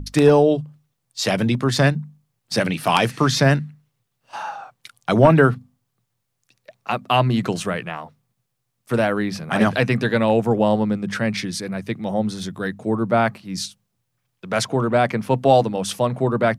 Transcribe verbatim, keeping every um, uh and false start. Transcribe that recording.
still seventy percent, seventy-five percent? I wonder. I'm Eagles right now for that reason. I, know. I, I think they're going to overwhelm them in the trenches, and I think Mahomes is a great quarterback. He's the best quarterback in football, the most fun quarterback